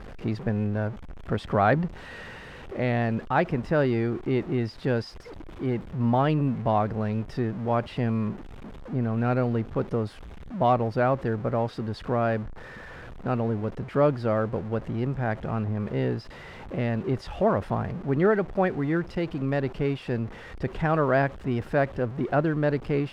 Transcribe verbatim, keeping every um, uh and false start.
he's been uh, prescribed. And I can tell you, it is just it mind-boggling to watch him, you know, not only put those bottles out there, but also describe not only what the drugs are, but what the impact on him is. And it's horrifying. When you're at a point where you're taking medication to counteract the effect of the other medication,